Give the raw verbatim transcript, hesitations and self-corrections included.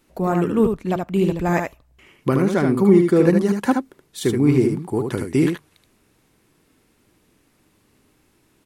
qua lũ lụt lặp đi lặp lại. Bà nói rằng có nguy cơ đánh giá thấp sự nguy hiểm của thời tiết.